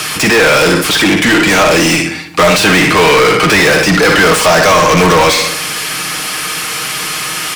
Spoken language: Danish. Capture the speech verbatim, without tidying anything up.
De der forskellige dyr, de har i børne-tv på, på D R, de bliver frækkere, og nu er der også